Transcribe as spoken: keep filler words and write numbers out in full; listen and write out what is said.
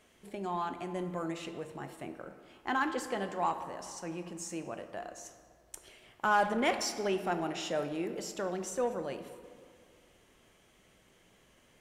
thing on and then burnish it with my finger. And I'm just going to drop this so you can see what it does. Uh, the next leaf I want to show you is sterling silver leaf.